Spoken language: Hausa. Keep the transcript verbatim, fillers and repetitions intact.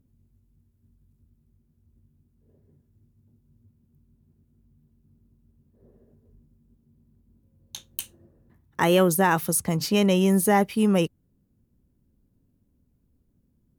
A yau za a fuskanci yanayin zafi mai